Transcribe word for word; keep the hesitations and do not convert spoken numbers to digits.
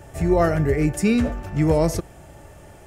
If you are under eighteen, you will also